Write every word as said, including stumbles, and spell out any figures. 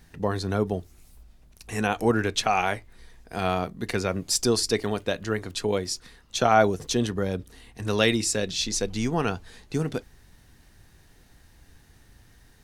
to Barnes and Noble, and I ordered a chai uh, because I'm still sticking with that drink of choice, chai with gingerbread. And the lady said, she said, "Do you want to? Do you want to put